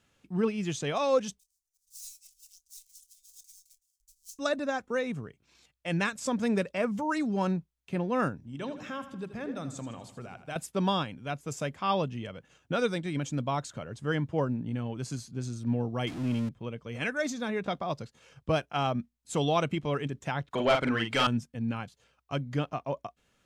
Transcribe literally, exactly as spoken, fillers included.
really easy to say, oh, just led to that bravery. And that's something that everyone can learn. You don't have to depend on someone else for that. That's the mind. That's the psychology of it. Another thing, too, you mentioned the box cutter. It's very important. You know, this is this is more right-leaning politically. Henry Gracie's not here to talk politics. But um, so a lot of people are into tactical weaponry, guns, and knives. A gun, a, a,